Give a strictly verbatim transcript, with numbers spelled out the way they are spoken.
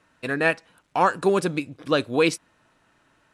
internet aren't going to be like waste